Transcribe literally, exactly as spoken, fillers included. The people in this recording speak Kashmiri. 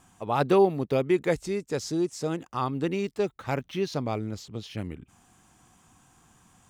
وعدو مُطٲبِق گژھِ ژےٚ سۭتۍ سٲنۍ آمدنی تہٕ خرچہٕ سنبھالنس منٛز شٲمِل۔